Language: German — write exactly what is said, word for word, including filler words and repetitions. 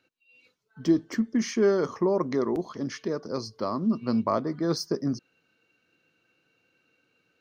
Der typische Chlorgeruch entsteht erst dann, wenn Badegäste ins